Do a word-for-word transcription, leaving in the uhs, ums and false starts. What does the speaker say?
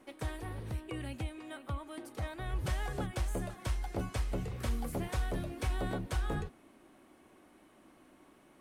Qara yuragimni ovutganim bilmaysan. Ko'zlarimga bak.